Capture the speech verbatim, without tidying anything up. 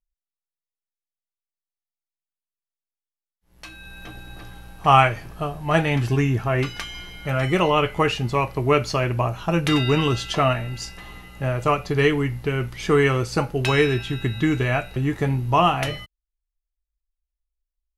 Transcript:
Hi, uh, my name's Lee Height, and I get a lot of questions off the website about how to do windlass chimes. And I thought today we'd uh, show you a simple way that you could do that. You can buy